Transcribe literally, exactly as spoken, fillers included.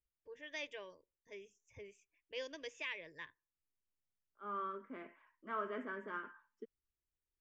不是那种很很没有那么吓人啦。哦 OK，那我再想想，